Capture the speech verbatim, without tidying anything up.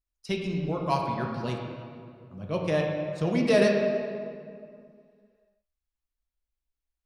taking work off of your plate. I'm like, okay, so we did it.